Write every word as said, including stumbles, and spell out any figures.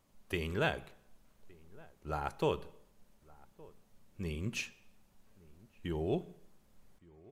Tényleg? Látod? Nincs? Jó?